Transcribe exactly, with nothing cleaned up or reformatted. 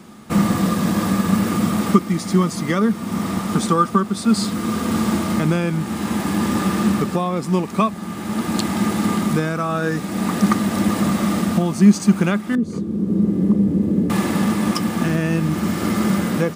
put these two ones together for storage purposes. And then the plow has a little cup that I holds these two connectors, and that's